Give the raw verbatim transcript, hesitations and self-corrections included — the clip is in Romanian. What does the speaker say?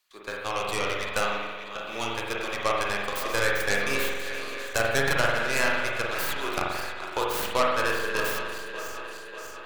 Cu tehnologie o limităm mult încât unii poate ne consideră extremiști, dar cred că dacă nu e anumită măsură, poți foarte repede